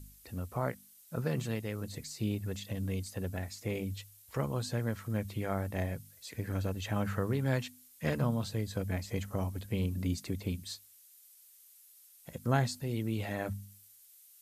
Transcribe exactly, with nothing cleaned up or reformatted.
them apart. Eventually they would succeed, which then leads to the backstage promo segment from F T R that basically throws out the challenge for a rematch and almost leads to a backstage brawl between these two teams. And lastly, we have